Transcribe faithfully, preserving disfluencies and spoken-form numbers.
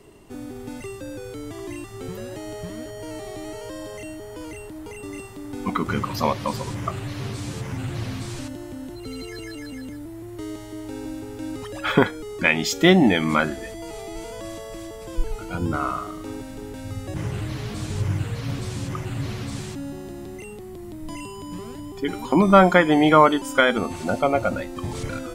오케이 오케이 감사 왔다 어서 왔다.何してんねんマジで。あかんな。ていうかこの段階で身代わり使えるのってなかなかないと思うからな。